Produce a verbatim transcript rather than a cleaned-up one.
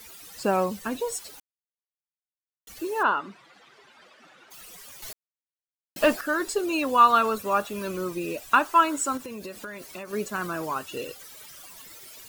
So, I just... Yeah. It occurred to me while I was watching the movie, I find something different every time I watch it.